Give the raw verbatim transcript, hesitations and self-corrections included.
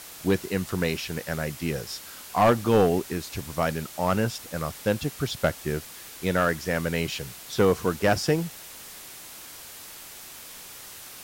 with information and ideas. Our goal is to provide an honest and authentic perspective in our examination. So if we're guessing,